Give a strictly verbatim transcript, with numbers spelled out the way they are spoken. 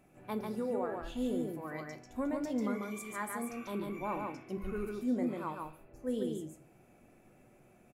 And you're paying for it. Tormenting monkeys hasn't and won't improve human health. Please.